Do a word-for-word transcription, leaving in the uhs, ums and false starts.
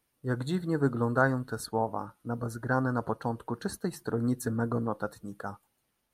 Jak dziwnie wyglądają te słowa, na bezgrane na początku czystej stronicy mego notatnika.